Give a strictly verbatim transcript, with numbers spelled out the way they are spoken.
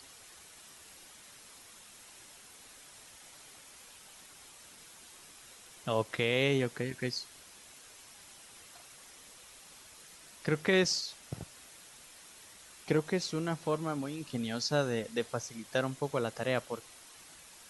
Ok, ok, ok. Creo que es, creo que es una forma muy ingeniosa de, de facilitar un poco la tarea,